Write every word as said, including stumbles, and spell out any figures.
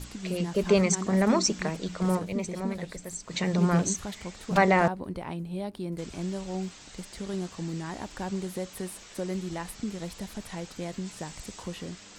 que, que tienes con la música y como en este momento que estás escuchando más balada. Und der einhergehenden Änderung des Thüringer Kommunalabgabengesetzes sollen die Lasten gerechter verteilt werden, sagte Kuschel.